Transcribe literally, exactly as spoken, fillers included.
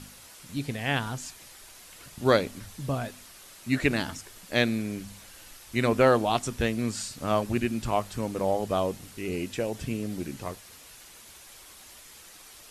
you can ask. Right. But you can ask. And, you know, there are lots of things. Uh, we didn't talk to him at all about the A H L team. We didn't talk